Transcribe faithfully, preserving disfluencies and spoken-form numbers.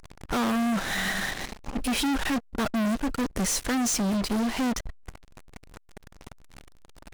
Oh, if you had but never got this fancy into your head.